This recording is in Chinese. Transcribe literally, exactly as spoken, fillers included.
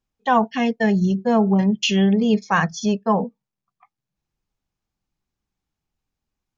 召开的一个文职立法机构。